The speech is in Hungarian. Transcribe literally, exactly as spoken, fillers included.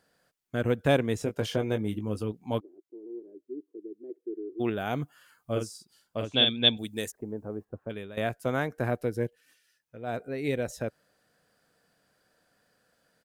mert hogy természetesen nem így mozog magától érezzük, hogy egy megtörő hullám az, az nem, nem úgy néz ki, mintha visszafelé lejátszanánk, tehát azért érezhet